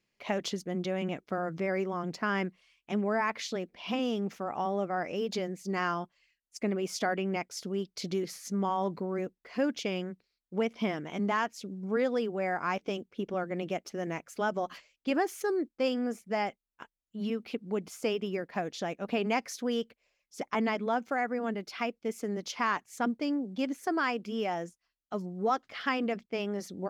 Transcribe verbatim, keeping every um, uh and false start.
coach has been doing it for a very long time. And we're actually paying for all of our agents now. It's going to be starting next week to do small group coaching with him. And that's really where I think people are going to get to the next level. Give us some things that you could, would say to your coach, like, okay, next week, so, and I'd love for everyone to type this in the chat, something, give some ideas of what kind of things